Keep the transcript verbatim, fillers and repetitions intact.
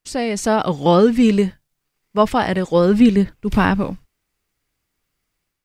sagde jeg så rådvilde. Hvorfor er det rådvilde, du peger på?